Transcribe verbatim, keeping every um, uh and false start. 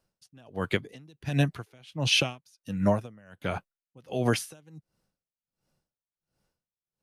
network of independent professional shops in North America with over seven